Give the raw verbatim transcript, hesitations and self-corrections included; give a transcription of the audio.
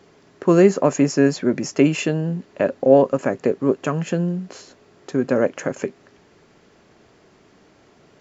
police officers will be stationed at all affected road junctions to direct traffic